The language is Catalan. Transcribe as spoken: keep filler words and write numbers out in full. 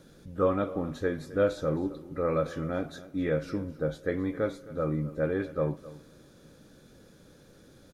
Dona consells de salut relacionats i assumptes tècnics de l'interès del